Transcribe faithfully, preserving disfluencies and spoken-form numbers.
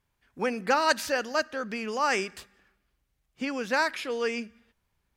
When God said, "Let there be light," he was actually